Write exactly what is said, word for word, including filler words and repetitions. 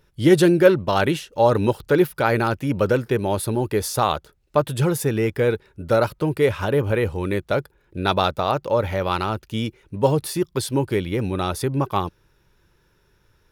یہ جنگل بارش اور مختلف کائناتی بدلتے موسموں کے ساتھ پتجھڑ سے لے کر درختوں کے ہرے بھرے ہونے تک نباتات اور حیوانات کی بہت سی قسموں کے لیے مناسب مقام